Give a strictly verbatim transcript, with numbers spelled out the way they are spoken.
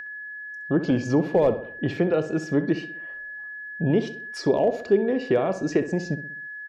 Wirklich, sofort. Ich finde, das ist wirklich nicht zu aufdringlich. Ja, es ist jetzt nicht die